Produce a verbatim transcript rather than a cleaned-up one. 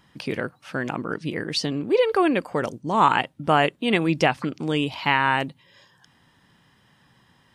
prosecutor for a number of years. And we didn't go into court a lot, but, you know, we definitely had